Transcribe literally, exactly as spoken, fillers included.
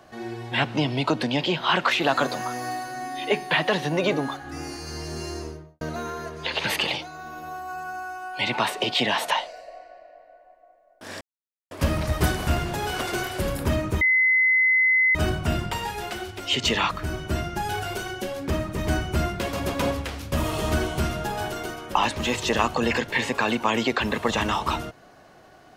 मैं अपनी अम्मी को दुनिया की हर खुशी लाकर दूंगा, एक बेहतर जिंदगी दूंगा, लेकिन उसके लिए मेरे पास एक ही रास्ता है। ये चिराग आज मुझे इस चिराग को लेकर फिर से काली पहाड़ी के खंडर पर जाना होगा।